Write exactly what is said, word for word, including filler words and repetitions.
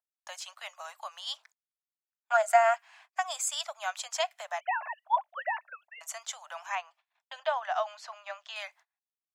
tới chính quyền mới của Mỹ. Ngoài ra, các nghị sĩ thuộc nhóm chuyên trách về bản Dân chủ đồng hành, đứng đầu là ông Sung Yong Kil,